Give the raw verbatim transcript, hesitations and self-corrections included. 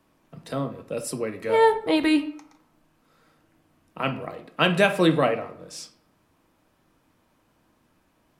I'm telling you, that's the way to go. Yeah, maybe. I'm right. I'm definitely right on this.